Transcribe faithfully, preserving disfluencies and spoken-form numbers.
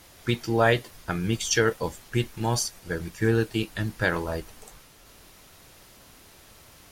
Peatolite, a mixture of peat moss, vermiculite and perlite.